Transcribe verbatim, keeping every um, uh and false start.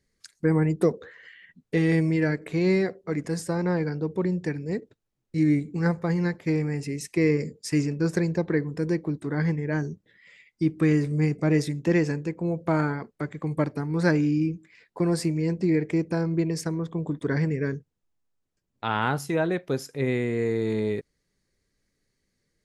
Ve, manito, eh, mira que ahorita estaba navegando por internet y vi una página que me decís que seiscientas treinta preguntas de cultura general y pues me pareció interesante como para que compartamos ahí conocimiento y ver qué tan bien estamos con cultura general. Ah, sí, dale, pues eh,